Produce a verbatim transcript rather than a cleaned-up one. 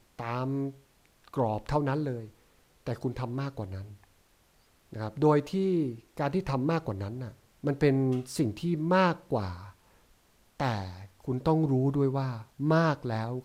ตามกรอบเท่านั้นเลยแต่คุณทำมากกว่านั้นนะครับโดยที่การที่ทำมากกว่านั้นน่ะมันเป็นสิ่งที่มากกว่าแต่คุณต้องรู้ด้วยว่ามากแล้ว